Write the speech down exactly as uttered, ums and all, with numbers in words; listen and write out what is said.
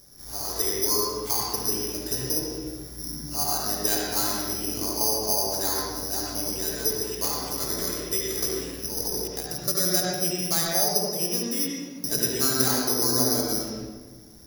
Uh, they were possibly a pistol. Uh, and at that time, the uh, all call went out, and that's when we had full response from everybody, basically. Further investigation by all those agencies, as it turned out, there were no weapons